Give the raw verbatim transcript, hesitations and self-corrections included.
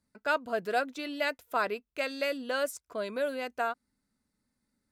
म्हाका भद्रक जिल्ल्यांत फारीक केल्लें लस खंय मेळूं येता?